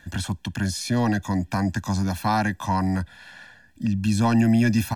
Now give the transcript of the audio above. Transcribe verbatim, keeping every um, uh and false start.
sempre sotto pressione, con tante cose da fare, con il bisogno mio di